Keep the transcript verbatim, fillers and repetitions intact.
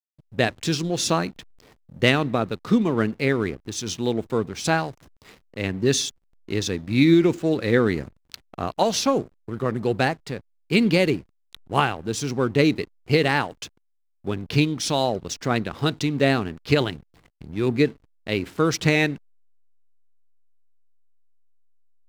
baptismal site down by the Coumarin area. This is a little further south, and this is a beautiful area. Uh, also, we're going to go back to En-Gedi. Wow, this is where David hid out when King Saul was trying to hunt him down and kill him. And you'll get a firsthand